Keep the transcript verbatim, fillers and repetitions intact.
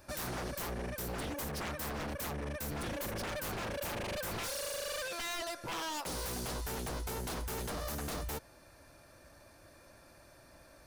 Lollipop.